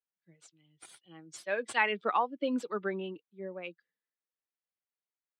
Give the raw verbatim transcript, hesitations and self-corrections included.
Christmas, and I'm so excited for all the things that we're bringing your way